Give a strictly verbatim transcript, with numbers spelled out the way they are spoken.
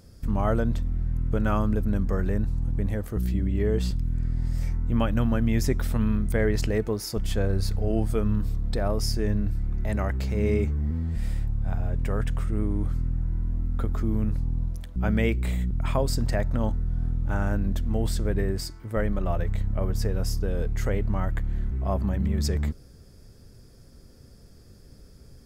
from Ireland, but now I'm living in Berlin. I've been here for a few years. You might know my music from various labels such as Ovum, Delsin, N R K, uh, Dirt Crew, Cocoon. I make house and techno, and most of it is very melodic. I would say that's the trademark of my music.